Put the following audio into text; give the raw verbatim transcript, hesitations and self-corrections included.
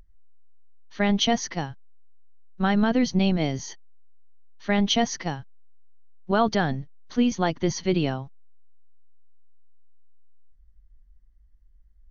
Francesca. My mother's name is Francesca. Well done, please like this video.